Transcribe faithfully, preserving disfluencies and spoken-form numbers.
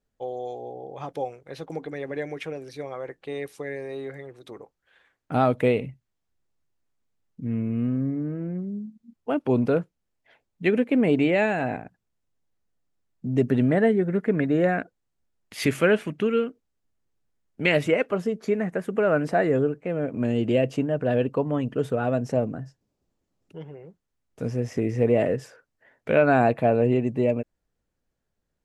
o Japón. Eso como que me llamaría mucho la atención, a ver qué fue de ellos en el futuro. Ah, ok. Mm, buen punto. Yo creo que me iría, de primera, yo creo que me iría, si fuera el futuro, mira, si ya de por sí China está súper avanzada, yo creo que me, me iría a China para ver cómo incluso ha avanzado más. Ujú. Entonces sí, sería eso. Pero nada, Carlos, yo ahorita ya me